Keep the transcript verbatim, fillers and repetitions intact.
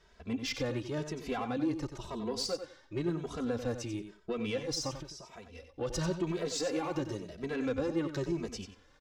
من إشكاليات في عملية التخلص من المخلفات ومياه الصرف الصحي وتهدم أجزاء عدد من المباني القديمة